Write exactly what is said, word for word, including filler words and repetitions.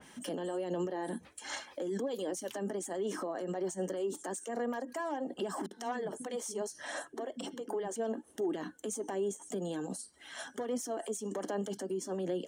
que no lo voy a nombrar, el dueño de cierta empresa dijo en varias entrevistas que remarcaban y ajustaban los precios por especulación pura. Ese país teníamos. Por eso es importante esto que hizo Milei